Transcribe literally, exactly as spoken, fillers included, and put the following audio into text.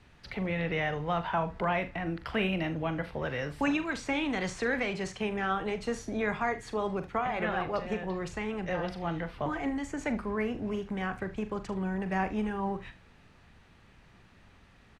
community. I love how bright and clean and wonderful it is. Well, you were saying that a survey just came out, and it just, your heart swelled with pride really about what did. people were saying about it. It was wonderful. Well, and this is a great week, Matt, for people to learn about, you know,